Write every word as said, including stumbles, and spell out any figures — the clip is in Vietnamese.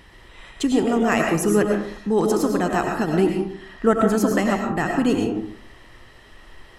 Trước những lo ngại của dư luận, Bộ Giáo dục và Đào tạo khẳng định luật giáo dục đại học đã quy định